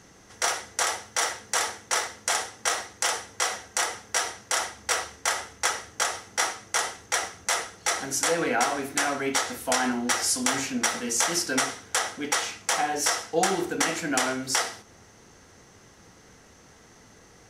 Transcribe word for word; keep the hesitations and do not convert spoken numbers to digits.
And so there we are, we've now reached the final solution for this system, which has all of the metronomes